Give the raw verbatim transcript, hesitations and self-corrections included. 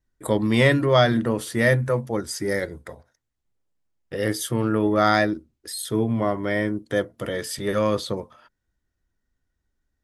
Comiendo al doscientos por ciento. Es un lugar sumamente precioso.